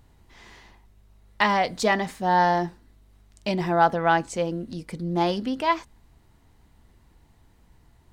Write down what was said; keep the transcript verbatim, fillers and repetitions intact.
Uh, Jennifer, in her other writing, you could maybe guess.